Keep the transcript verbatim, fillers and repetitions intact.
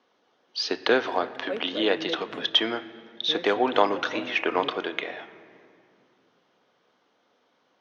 Cette œuvre, publiée à titre posthume, se déroule dans l'Autriche de l'entre-deux-guerres.